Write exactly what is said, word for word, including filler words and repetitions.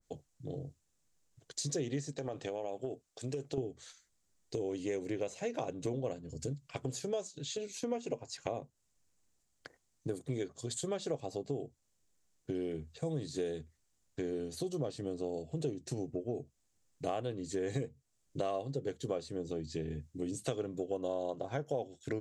어, 뭐 진짜 일 있을 때만 대화를 하고. 근데 또 또 이게 우리가 사이가 안 좋은 건 아니거든. 가끔 술 마, 술, 술 마시러 같이 가. 근데 웃긴 게 그 술 마시러 가서도 그 형은 이제 그 소주 마시면서 혼자 유튜브 보고, 나는 이제 나 혼자 맥주 마시면서 이제 뭐 인스타그램 보거나 나 할 거 하고 그러,